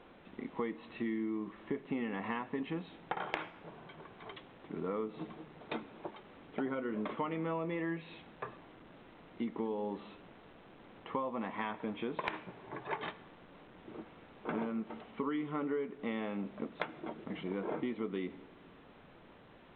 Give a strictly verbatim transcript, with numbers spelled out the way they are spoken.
equates to fifteen and a half inches through those. three hundred twenty millimeters equals twelve and a half inches. And three hundred and oops, actually that, these were the